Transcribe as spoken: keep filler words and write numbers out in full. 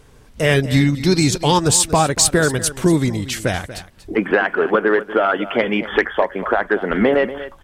And you do these on-the-spot experiments proving each fact. Exactly. Whether it's uh, you can't eat six saltine crackers in a minute,